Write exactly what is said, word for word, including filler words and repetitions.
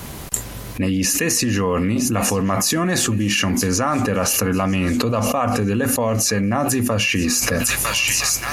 Negli stessi giorni la formazione subisce un pesante rastrellamento da parte delle forze nazifasciste.